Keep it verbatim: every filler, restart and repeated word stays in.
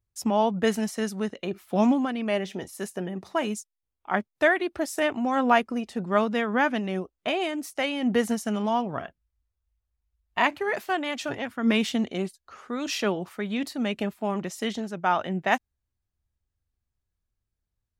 small businesses with a formal money management system in place are thirty percent more likely to grow their revenue and stay in business in the long run. Accurate financial information is crucial for you to make informed decisions about investing.